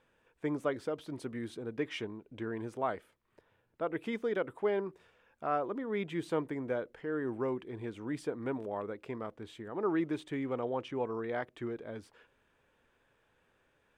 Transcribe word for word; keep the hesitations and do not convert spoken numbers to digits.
things like substance abuse and addiction during his life. Doctor Keithley, Doctor Quinn, uh, let me read you something that Perry wrote in his recent memoir that came out this year. I'm going to read this to you, and I want you all to react to it as